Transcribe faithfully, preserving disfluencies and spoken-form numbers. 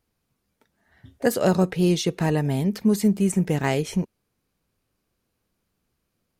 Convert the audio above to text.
Das Europäische Parlament muss in diesen Bereichen